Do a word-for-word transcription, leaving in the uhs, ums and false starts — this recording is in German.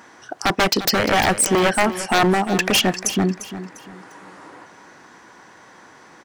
arbeitete er als Lehrer, Farmer und Geschäftsmann.